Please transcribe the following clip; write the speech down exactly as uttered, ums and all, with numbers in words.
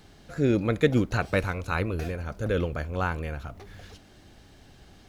คือมันก็อยู่ถัดไปทางซ้ายมือเนี่ยนะครับถ้าเดินลงไปข้างล่างเนี่ยนะครับ